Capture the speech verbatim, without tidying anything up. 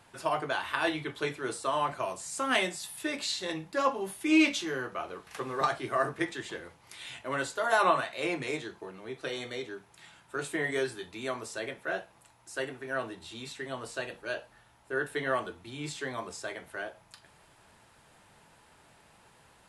talk about how you could play through a song called Science Fiction Double Feature by the, from the Rocky Horror Picture Show. And we're going to start out on an A major chord. And when we play A major, first finger goes to the D on the second fret, second finger on the G string on the second fret, third finger on the B string on the second fret,